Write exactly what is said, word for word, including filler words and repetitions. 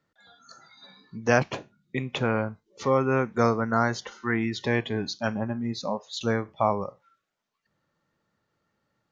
That, in turn, further galvanized free staters and enemies of slave power.